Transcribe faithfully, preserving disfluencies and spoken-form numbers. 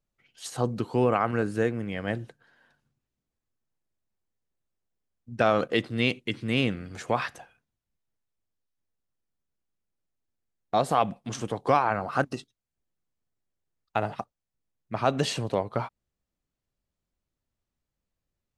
صد كورة عاملة ازاي من يامال. ده اتنين اتنين مش واحدة. اصعب مش متوقع، انا محدش. انا مح- محدش متوقع.